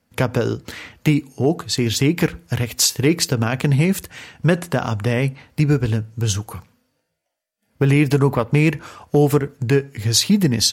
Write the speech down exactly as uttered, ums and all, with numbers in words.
kapel, die ook zeer zeker rechtstreeks te maken heeft met de abdij die we willen bezoeken. We leerden ook wat meer over de geschiedenis